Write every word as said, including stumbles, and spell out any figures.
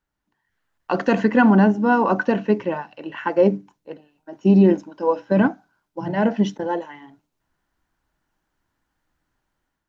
اكتر فكرة مناسبة واكتر فكرة الحاجات الماتيريالز متوفرة وهنعرف نشتغلها يعني.